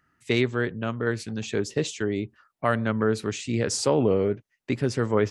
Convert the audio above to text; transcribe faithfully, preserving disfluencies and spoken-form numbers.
favorite numbers in the show's history are numbers where she has soloed because her voice